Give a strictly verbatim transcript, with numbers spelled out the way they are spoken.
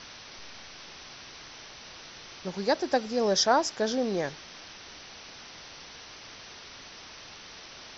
Нахуя ты так делаешь, а? Скажи мне.